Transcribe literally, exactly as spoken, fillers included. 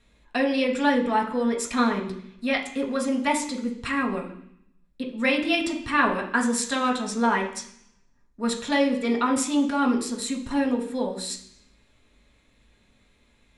Only a globe like all its kind, yet it was invested with power. It radiated power as a star does light, was clothed in unseen garments of supernal force.